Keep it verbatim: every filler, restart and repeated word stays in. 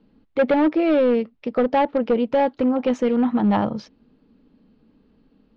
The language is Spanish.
Te tengo que, que cortar porque ahorita tengo que hacer unos mandados.